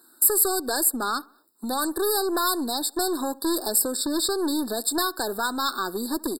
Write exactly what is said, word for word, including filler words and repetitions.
ઓગણીસો દસમાં મોન્ટ્રીયલમાં national hockey એસોસિએશનની રચના કરવામાં આવી હતી.